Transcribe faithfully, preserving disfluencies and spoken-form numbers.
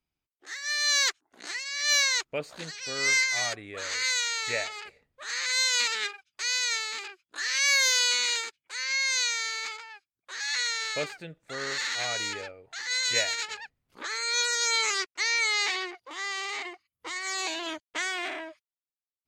Bustin' Fur Audio, Jack. Bustin' Fur Audio, Jack.